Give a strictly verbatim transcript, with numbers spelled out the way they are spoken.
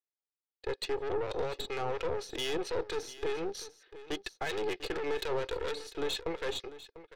Der Tiroler Ort Nauders jenseits des Inns liegt einige Kilometer weiter östlich am Rechen.